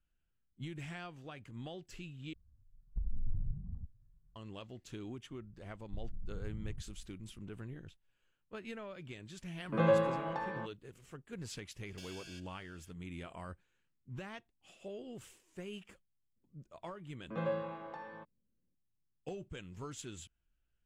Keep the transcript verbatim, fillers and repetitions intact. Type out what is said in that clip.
You'd have like multi-year on level two, which would have a, multi, a mix of students from different years. But, you know, again, just to hammer this, because I want people to, for goodness sakes, take it away what liars the media are. That whole fake argument, open versus